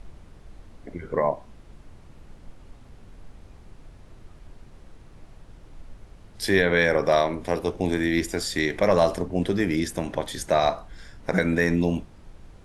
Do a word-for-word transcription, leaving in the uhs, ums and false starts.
Il Pro. Sì, è vero, da un certo punto di vista sì, però dall'altro punto di vista un po' ci sta rendendo un